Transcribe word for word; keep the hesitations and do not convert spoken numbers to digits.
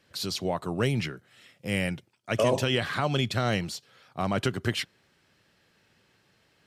Texas Walker Ranger. And I can't oh. tell you how many times um, I took a picture